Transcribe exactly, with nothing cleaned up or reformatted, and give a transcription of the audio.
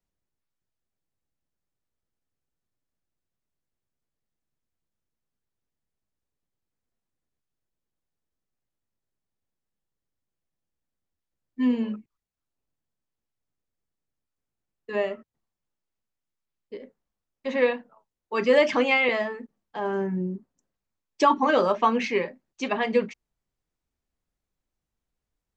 嗯，对，是，就是我觉得成年人，嗯，交朋友的方式基本上就